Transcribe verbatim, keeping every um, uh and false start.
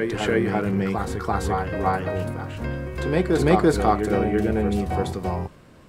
To show you how to make classic, classic rye, rye old fashioned. To make this, to make cocktail, this cocktail, you're going to need, first of all,